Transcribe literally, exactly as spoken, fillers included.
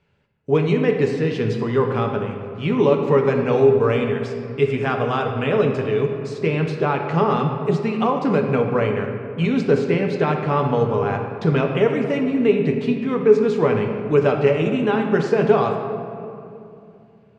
When you make decisions for your company, you look for the no-brainers. If you have a lot of mailing to do, Stamps dot com is the ultimate no-brainer. Use the Stamps dot com mobile app to mail everything you need to keep your business running with up to eighty-nine percent off